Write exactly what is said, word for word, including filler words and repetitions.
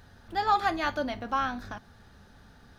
ได้ลองทานยาตัวไหนไปบ้างคะ